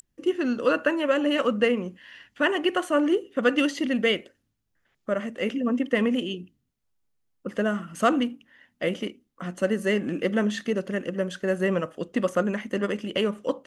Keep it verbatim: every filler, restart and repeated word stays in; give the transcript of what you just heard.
انتي في الاوضه التانية بقى اللي هي قدامي. فانا جيت اصلي فبدي وشي للباب، فراحت قالت لي هو انتي بتعملي ايه؟ قلت لها هصلي. قالت لي هتصلي ازاي؟ القبله مش كده. قلت لها القبله مش كده ازاي؟ ما انا في اوضتي بصلي ناحيه الباب. قالت لي ايوه في اوضتك